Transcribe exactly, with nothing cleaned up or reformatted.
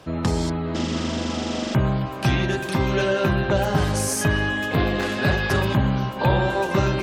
Qu'une douleur passe, l'attend en regardant